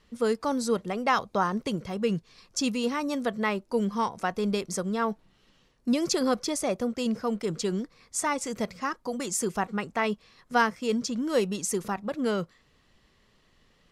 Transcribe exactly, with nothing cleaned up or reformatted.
với con ruột lãnh đạo Tòa án tỉnh Thái Bình, chỉ vì hai nhân vật này cùng họ và tên đệm giống nhau. Những trường hợp chia sẻ thông tin không kiểm chứng, sai sự thật khác cũng bị xử phạt mạnh tay và khiến chính người bị xử phạt bất ngờ.